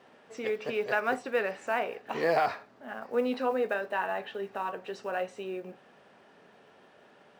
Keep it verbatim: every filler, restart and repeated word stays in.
To your teeth, that must have been a sight. Yeah. Uh, when you told me about that, I actually thought of just what I see